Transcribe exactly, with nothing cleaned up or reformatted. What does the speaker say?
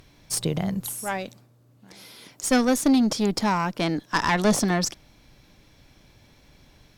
students. Right. right. So listening to you talk, and our listeners